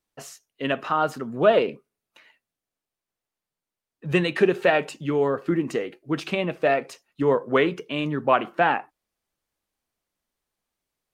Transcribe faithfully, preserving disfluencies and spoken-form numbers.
in a positive way, then it could affect your food intake, which can affect your weight and your body fat.